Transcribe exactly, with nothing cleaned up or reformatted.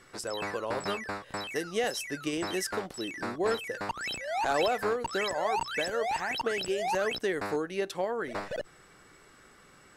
that were put on them, then yes, the game is completely worth it. However, there are better Pac-Man games out there for the Atari.